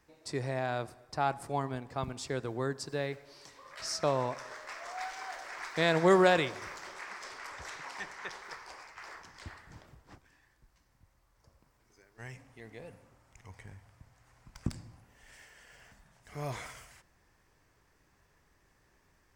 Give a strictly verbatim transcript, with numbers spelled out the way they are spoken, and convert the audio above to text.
to have Todd Foreman come and share the word today. So, and we're ready. Is that right? You're good. Okay. Oh.